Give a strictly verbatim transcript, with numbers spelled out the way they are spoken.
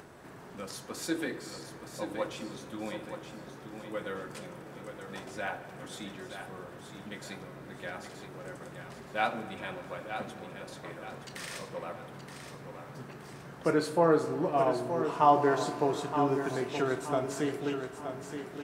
the specifics, the specifics of what she was doing, what she was doing, whether you know, whether the exact procedures for mixing the gases, whatever, that would be handled by the principal investigator of the laboratory. But as far as, uh, as far as how they're supposed to do it to make sure it's done safely,